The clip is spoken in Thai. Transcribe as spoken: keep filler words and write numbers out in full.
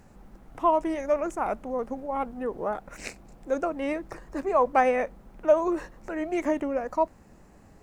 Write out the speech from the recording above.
พ่อพี่ยังต้องรักษาตัวทุกวันอยู่อะแล้วตอนนี้ถ้าพี่ออกไปอะแล้วตอนนี้มีใครดูแลครอบ